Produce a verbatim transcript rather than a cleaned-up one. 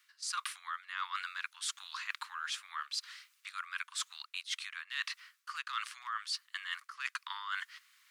Subforum now on the medical school headquarters forums. If you go to medical school h q dot net, click on forums, and then click on